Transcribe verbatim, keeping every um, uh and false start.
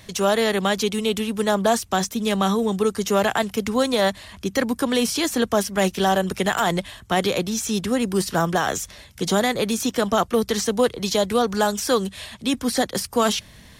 Juara Remaja Dunia dua ribu enam belas pastinya mahu memburu kejuaraan keduanya di Terbuka Malaysia selepas meraih gelaran berkenaan pada edisi dua ribu sembilan belas. Kejohanan edisi ke empat puluh tersebut dijadual berlangsung di Pusat Squash